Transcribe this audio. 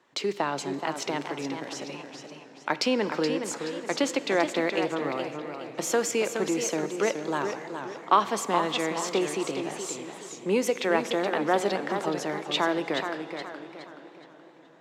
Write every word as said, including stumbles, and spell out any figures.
two thousand at Stanford University. Our team includes Artistic Director Ava Roy, Associate Producer Britt Lauer, Office Manager Stacey Davis, Music Director and Resident Composer Charlie Girk.